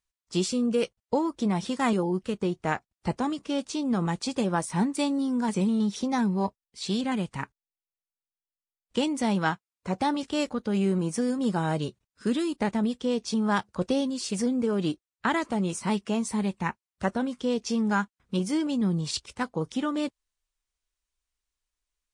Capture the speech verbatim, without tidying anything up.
地震で大きな被害を受けていた畳渓鎮の町ではさんぜんにんが全員避難を強いられた。現在は畳渓湖という湖があり、古い畳渓鎮は湖底に沈んでおり、新たに再建された畳渓鎮が湖の西北ごキロメートル